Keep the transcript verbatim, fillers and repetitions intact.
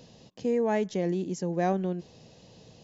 K Y Jelly is a well known